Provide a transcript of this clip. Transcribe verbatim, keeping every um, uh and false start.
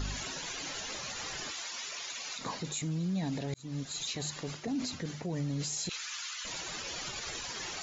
Хоть у меня дразнить сейчас, как дам тебе больно и сильно.